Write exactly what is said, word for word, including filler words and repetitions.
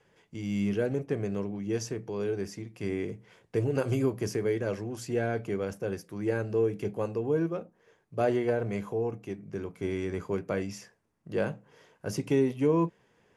Y realmente me enorgullece poder decir que tengo un amigo que se va a ir a Rusia, que va a estar estudiando y que cuando vuelva va a llegar mejor que de lo que dejó el país, ¿ya? Así que yo